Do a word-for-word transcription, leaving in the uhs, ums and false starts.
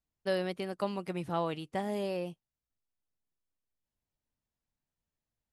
Lo voy metiendo como que mis favoritas de...